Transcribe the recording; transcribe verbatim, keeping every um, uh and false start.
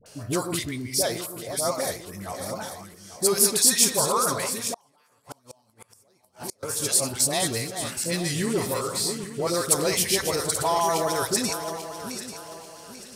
You're keeping me safe. Yes, okay. So it's a decision for her to make. It's just understanding in the universe, whether it's a relationship, whether it's a car, whether it's anything.